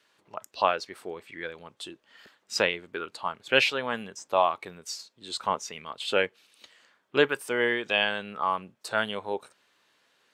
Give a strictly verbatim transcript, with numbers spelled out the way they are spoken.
like pliers before if you really want to save a bit of time, especially when it's dark and it's you just can't see much. So loop it through, then um, turn your hook